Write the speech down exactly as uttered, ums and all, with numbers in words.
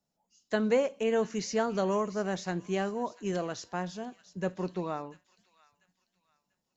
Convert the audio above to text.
També era oficial de l'Orde de Santiago i de l'Espasa de Portugal.